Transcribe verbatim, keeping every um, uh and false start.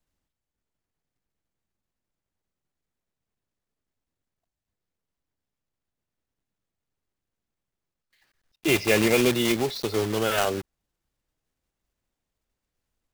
Sì, sì, a livello di gusto secondo me hanno